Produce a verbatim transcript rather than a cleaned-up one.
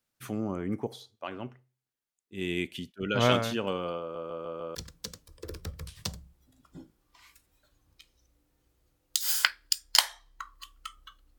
font euh, une course, par exemple, et qui te lâchent Ouais, un ouais. tir. euh,